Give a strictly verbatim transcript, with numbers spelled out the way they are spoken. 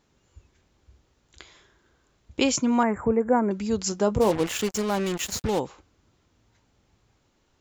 песня мои хулиганы бьют за добро большие дела меньше слов